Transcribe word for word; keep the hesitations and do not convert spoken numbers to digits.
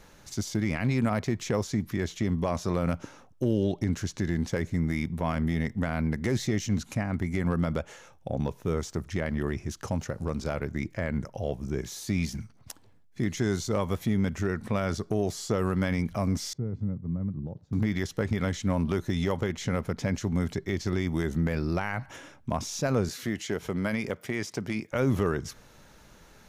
Manchester City and United, Chelsea, P S G and Barcelona all interested in taking the Bayern Munich man. Negotiations can begin, remember, on the first of January. His contract runs out at the end of this season. Futures of a few Madrid players also remaining uncertain at the moment. Lots of media speculation on Luka Jovic and a potential move to Italy with Milan. Marcelo's future for many appears to be over. It's